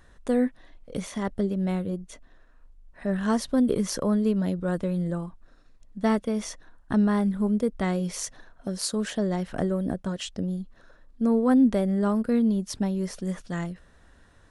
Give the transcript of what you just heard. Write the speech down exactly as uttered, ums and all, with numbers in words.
Her is happily married. Her husband is only my brother-in-law. That is, a man whom the ties of social life alone attach to me. No one then longer needs my useless life.